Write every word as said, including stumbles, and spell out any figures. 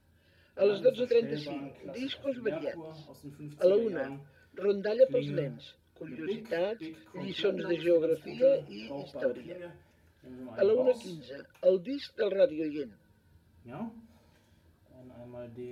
A les dotze trenta-cinc, discos variats. A la una, rondalla pels nens, curiositats, lliçons de geografia i història. A la una quinze, el disc del radioient.